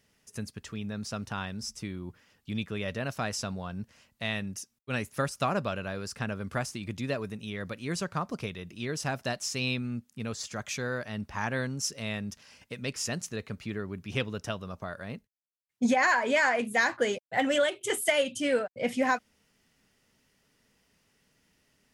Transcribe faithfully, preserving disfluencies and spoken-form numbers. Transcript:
distance between them sometimes to uniquely identify someone. And when I first thought about it, I was kind of impressed that you could do that with an ear, but ears are complicated. Ears have that same, you know, structure and patterns, and it makes sense that a computer would be able to tell them apart, right? Yeah, yeah, exactly. And we like to say too, if you have